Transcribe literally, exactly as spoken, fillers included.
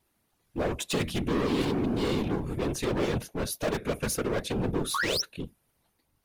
"Nauczycielki były jej mniej lub więcej obojętne, stary profesor łaciny był słodki."